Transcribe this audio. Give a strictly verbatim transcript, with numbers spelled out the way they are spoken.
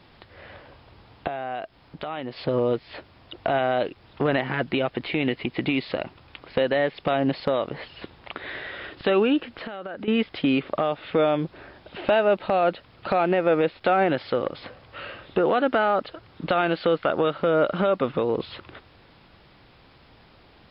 uh, dinosaurs uh, when it had the opportunity to do so. So there's Spinosaurus. So we can tell that these teeth are from theropod carnivorous dinosaurs. But what about dinosaurs that were her herbivores?